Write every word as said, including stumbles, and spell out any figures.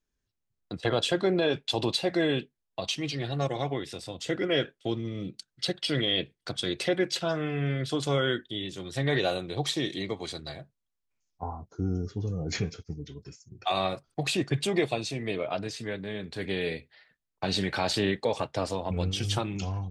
제가 최근에, 저도 책을 아, 취미 중에 하나로 하고 있어서, 최근에 본 책 중에 갑자기 테드 창 소설이 좀 생각이 나는데, 혹시 읽어보셨나요? 아, 그 소설은 아직은 찾아보지 못했습니다. 아, 혹시 그쪽에 관심이 많으시면은 되게 관심이 가실 것 같아서 한번 음, 추천해 아,